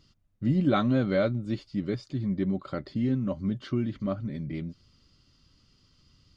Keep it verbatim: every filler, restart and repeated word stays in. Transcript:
Wie lange werden sich die westlichen Demokratien noch mitschuldig machen, indem